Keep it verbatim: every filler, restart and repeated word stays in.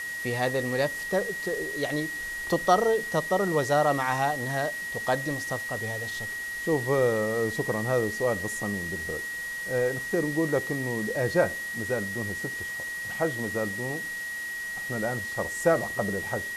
في هذا الملف يعني تضطر تضطر الوزارة معها أنها تقدم الصفقة بهذا الشكل؟ شوف شكرا، هذا السؤال بالصميم بالفعل. أه نختار نقول لك أنه الآجال مازال بدونها ست أشهر، الحج مازال بدونه احنا الآن في الشهر السابع قبل الحج.